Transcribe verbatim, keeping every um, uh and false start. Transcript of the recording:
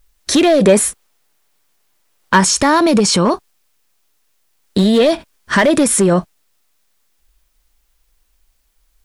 綺麗です。明日雨でしょ？いいえ、晴れですよ。